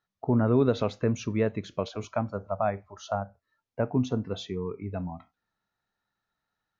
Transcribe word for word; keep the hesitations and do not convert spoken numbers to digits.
conegudes als temps soviètics pels seus camps de treball forçat, de concentració i de mort.